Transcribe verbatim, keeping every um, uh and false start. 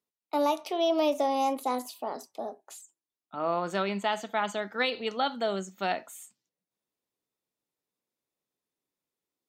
I like to read my Zoe and Sassafras books. Oh, Zoe and Sassafras are great. We love those books.